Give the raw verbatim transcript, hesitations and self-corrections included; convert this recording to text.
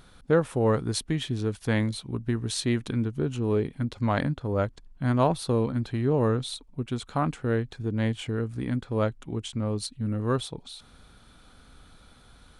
Therefore, the species of things would be received individually into my intellect, and also into yours, which is contrary to the nature of the intellect which knows universals.